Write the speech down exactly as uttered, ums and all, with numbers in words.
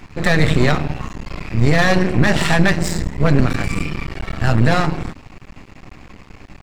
تاريخيه ديال ملحمه وادي المخازن. هكذا